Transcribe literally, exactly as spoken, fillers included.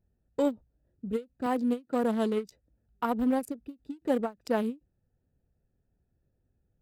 ओह, brake काज नहि कऽ रहल अछि। आब हमरा सबके की करबाक चाही?